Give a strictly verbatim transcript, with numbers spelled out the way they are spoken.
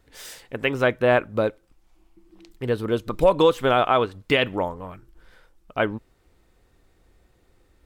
and things like that. But it is what it is. But Paul Goldschmidt, I, I was dead wrong on. I